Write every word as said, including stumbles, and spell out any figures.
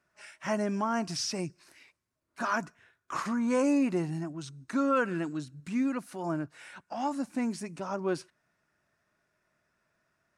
had in mind to say, God created and it was good and it was beautiful and all the things that God was